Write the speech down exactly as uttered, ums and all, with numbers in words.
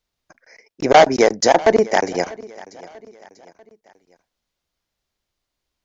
I va viatjar per Itàlia.